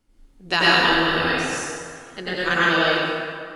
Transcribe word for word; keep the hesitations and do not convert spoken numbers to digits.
that one voice, and they're kind of like